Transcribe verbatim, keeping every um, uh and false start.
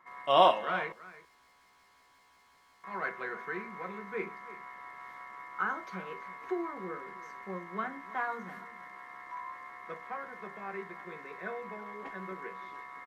Oh. Right. All right, player three, what'll it be? I'll take four words for one thousand. The part of the body between the elbow and the wrist.